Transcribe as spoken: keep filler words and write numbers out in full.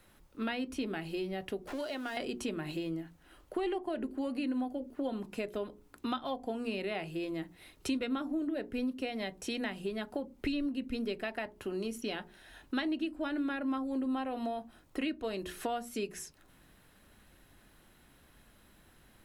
ma itimo ahinya to kuo ema itimo ahinya. Kwelo kod kuo gin moko kuom ketho ma ok ong'ere ahinya. Timbe mahundu e piny Kenya tin ahinya kopim gi pinje kaka Tunisia ma nigi kwan mar mahundu maromo three point four six